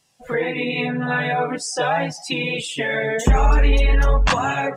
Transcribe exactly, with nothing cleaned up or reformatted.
Pretty in my oversized t-shirt, shawty in all black,